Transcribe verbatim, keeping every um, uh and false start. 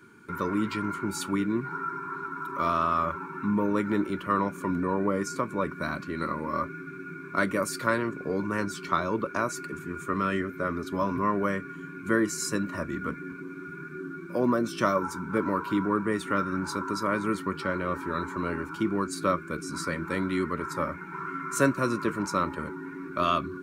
The Legion from Sweden, uh, Malignant Eternal from Norway, stuff like that, you know, uh, I guess kind of Old Man's Child-esque, if you're familiar with them as well. Norway, very synth-heavy, but Old Man's Child is a bit more keyboard-based rather than synthesizers, which I know if you're unfamiliar with keyboard stuff, that's the same thing to you, but it's, uh, synth has a different sound to it. Um,